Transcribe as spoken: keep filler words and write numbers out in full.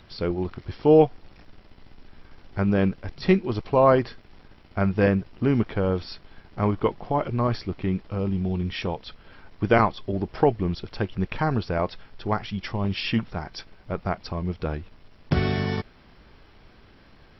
So we'll look at before, and then a tint was applied, and then Luma curves, and we've got quite a nice looking early morning shot without all the problems of taking the cameras out to actually try and shoot that at that time of day.